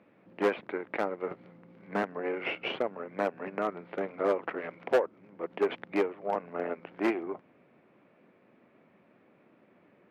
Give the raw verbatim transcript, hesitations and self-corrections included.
just a kind of a memory, a summary memory, not anything ultra important, but just gives one man's view.